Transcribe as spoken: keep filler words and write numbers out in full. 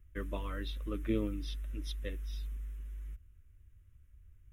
bars, lagoons, and spits.